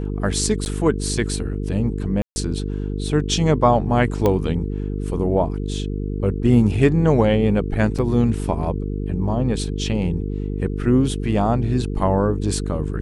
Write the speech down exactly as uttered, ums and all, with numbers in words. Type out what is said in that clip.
Our six-foot-sixer then commences searching about my clothing for the watch, but being hidden away in a pantaloon fob and minus a chain, it proves beyond his power of discovery.